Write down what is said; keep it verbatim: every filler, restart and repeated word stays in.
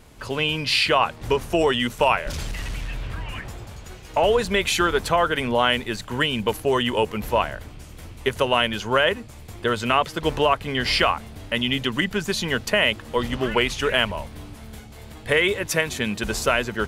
Clean shot before you fire. Always make sure the targeting line is green before you open fire. If the line is red, there is an obstacle blocking your shot, and you need to reposition your tank or you will waste your ammo. Pay attention to the size of your